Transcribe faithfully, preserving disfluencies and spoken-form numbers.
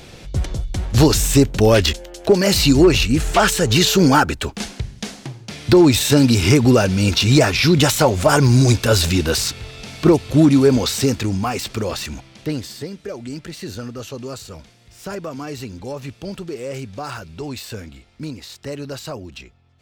Você pode. Comece hoje e faça disso um hábito. Doe sangue regularmente e ajude a salvar muitas vidas. Procure o Hemocentro mais próximo. Tem sempre alguém precisando da sua doação. Saiba mais em gov ponto br barra doe sangue. Ministério da Saúde.